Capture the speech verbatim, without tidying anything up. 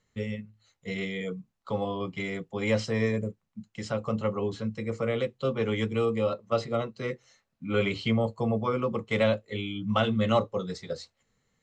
eh, como que podía ser quizás contraproducente que fuera electo, pero yo creo que ba- básicamente lo elegimos como pueblo porque era el mal menor, por decir así.